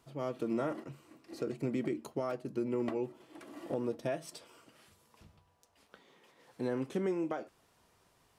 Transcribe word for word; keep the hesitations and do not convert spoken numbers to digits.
That's why I've done that. So it's going to be a bit quieter than normal on the test. And then I'm coming back